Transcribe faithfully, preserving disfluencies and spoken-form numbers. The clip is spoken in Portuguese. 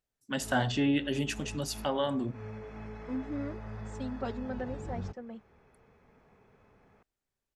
Mais tarde a gente continua se falando. Uhum. Sim, pode mandar mensagem também.